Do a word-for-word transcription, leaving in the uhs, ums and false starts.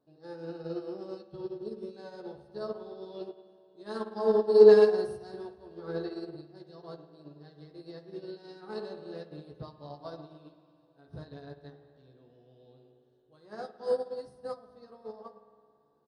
أنتم إلا مفترون يا قوم لا أسألكم عليه أجرا إن أجري إلا على الذي فطرني أفلا تعقلون ويا قوم استغفروا ربكم